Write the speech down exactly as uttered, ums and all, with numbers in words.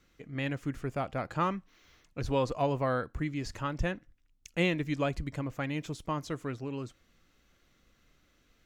mana food for thought dot com, as well as all of our previous content. And if you'd like to become a financial sponsor for as little as